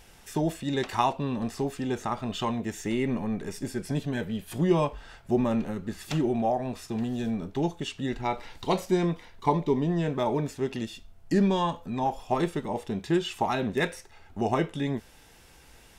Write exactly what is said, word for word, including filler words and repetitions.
so viele Karten und so viele Sachen schon gesehen und es ist jetzt nicht mehr wie früher, wo man äh, bis vier Uhr morgens Dominion durchgespielt hat. Trotzdem kommt Dominion bei uns wirklich immer noch häufig auf den Tisch, vor allem jetzt, wo Häuptling